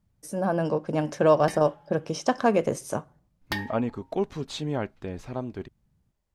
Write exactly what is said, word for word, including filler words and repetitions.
레슨하는 거 그냥 들어가서 그렇게 시작하게 됐어. 음, 아니 그 골프 취미할 때 사람들이